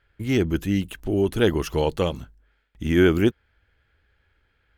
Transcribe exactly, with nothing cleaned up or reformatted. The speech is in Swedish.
G-butik på Trädgårdsgatan. I övrigt